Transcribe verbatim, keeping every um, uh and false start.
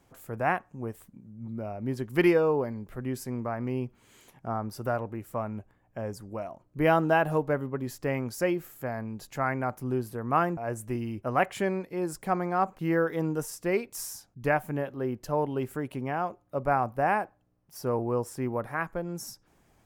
for that with uh, music video and producing by me. Um, so that'll be fun as well. Beyond that, hope everybody's staying safe and trying not to lose their mind as the election is coming up here in the States. Definitely totally freaking out about that. So we'll see what happens.